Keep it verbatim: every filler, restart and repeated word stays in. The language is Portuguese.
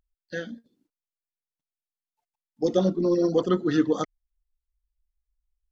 É, botar no, no, botar no currículo.